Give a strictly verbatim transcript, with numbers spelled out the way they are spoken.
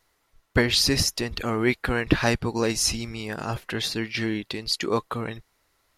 Persistent or recurrent hypoglycemia after surgery tends to occur in